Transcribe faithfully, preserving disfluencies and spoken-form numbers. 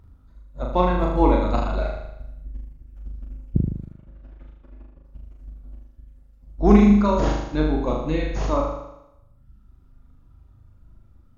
Panemme huolena tähele. Kuninkaus Nebukadnetsar